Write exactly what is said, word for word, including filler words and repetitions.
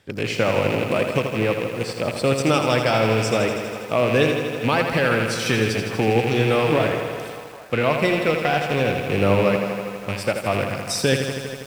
to the show and like hook me up with this stuff. So it's not like I was like, oh, they, my parents' shit isn't cool, you know? Right. Like, but it all came to a crashing end, you know? Like, my stepfather got sick.